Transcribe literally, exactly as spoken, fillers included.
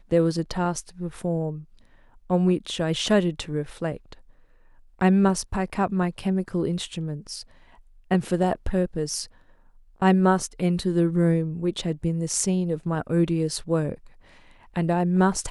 there was a task to perform, on which I shuddered to reflect. I must pack up my chemical instruments, and for that purpose I must enter the room which had been the scene of my odious work, and I must